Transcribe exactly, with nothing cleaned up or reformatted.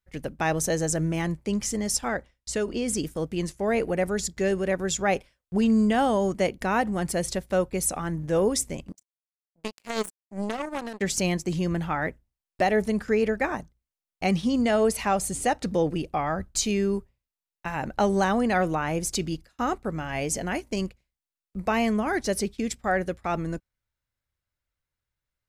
The Bible says, as a man thinks in his heart, so is he. Philippians four eight, whatever's good, whatever's right. We know that God wants us to focus on those things because no one understands the human heart better than Creator God. And he knows how susceptible we are to um, allowing our lives to be compromised. And I think by and large, that's a huge part of the problem in the